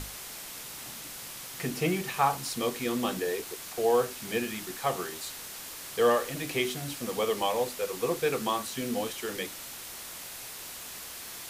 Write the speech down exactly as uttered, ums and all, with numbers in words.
Continued hot and smoky on Monday with poor humidity recoveries. There are indications from the weather models that a little bit of monsoon moisture may